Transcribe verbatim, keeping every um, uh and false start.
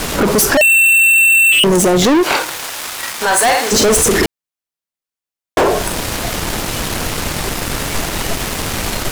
Пропускаем зажим на задней части.